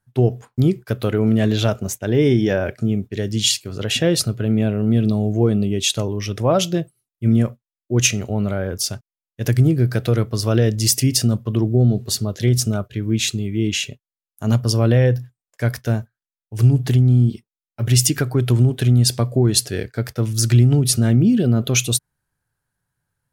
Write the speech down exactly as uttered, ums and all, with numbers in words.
топ книг, которые у меня лежат на столе, и я к ним периодически возвращаюсь. Например, «Мирного воина» я читал уже дважды, и мне очень он нравится. Это книга, которая позволяет действительно по-другому посмотреть на привычные вещи. Она позволяет как-то внутренний, обрести какое-то внутреннее спокойствие, как-то взглянуть на мир и на то, что